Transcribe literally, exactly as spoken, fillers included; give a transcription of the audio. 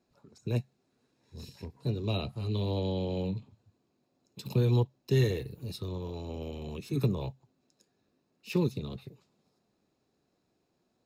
ですね。なんでまあ、あのー、これもって、その、皮膚の表記の